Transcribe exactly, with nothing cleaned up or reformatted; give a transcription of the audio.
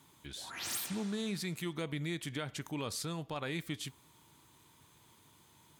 No mês em que o Gabinete de Articulação para a Efetividade